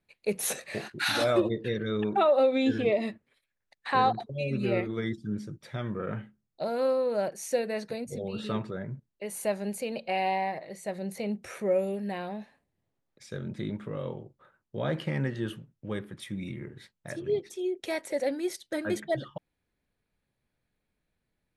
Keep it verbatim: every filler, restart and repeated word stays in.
It's Well, it, it'll how are we it'll, here? How are it'll we probably be here? released in September Oh, so there's going to or be something. a seventeen Air, a seventeen Pro now. seventeen Pro. Why can't it just wait for two years Do at you least? do you get it? I missed I Like, missed when just